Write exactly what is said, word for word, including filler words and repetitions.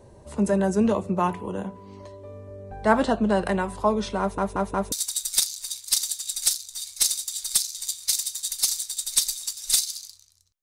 von seiner Sünde offenbart wurde. David hat mit einer Frau geschlafen.